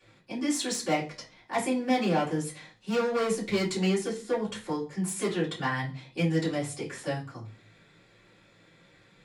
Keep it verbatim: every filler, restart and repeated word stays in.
In this respect, as in many others, he always appeared to me as a thoughtful, considerate man in the domestic circle.